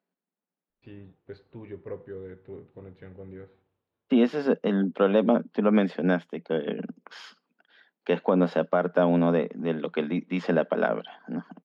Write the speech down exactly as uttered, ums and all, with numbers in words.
Sí, pues tuyo propio, de tu conexión con Dios. Sí, ese es el problema, tú lo mencionaste, que, que es cuando se aparta uno de, de lo que di- dice la palabra, ¿no?